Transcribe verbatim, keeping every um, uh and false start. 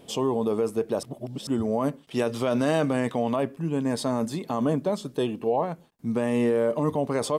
Sûr, on devait se déplacer beaucoup plus loin. Puis advenant ben, qu'on ait plus d'un incendie, en même temps sur le territoire, ben euh, un compresseur